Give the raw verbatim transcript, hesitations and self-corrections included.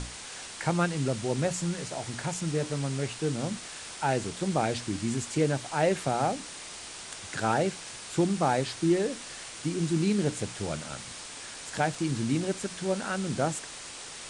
Kann man im Labor messen, ist auch ein Kassenwert, wenn man möchte. Ne? Also zum Beispiel, dieses T N F-Alpha greift zum Beispiel die Insulinrezeptoren an. Es greift die Insulinrezeptoren an und das